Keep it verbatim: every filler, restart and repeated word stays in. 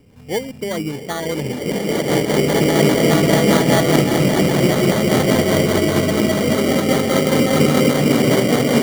Kung ito ay yung tao na hindi